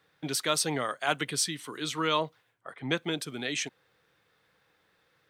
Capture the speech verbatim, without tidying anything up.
discussing our advocacy for Israel, our commitment to the nation.